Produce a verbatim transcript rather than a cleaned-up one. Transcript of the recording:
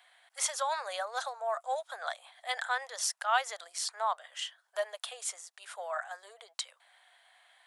This is only a little more openly and undisguisedly snobbish than the cases before alluded to.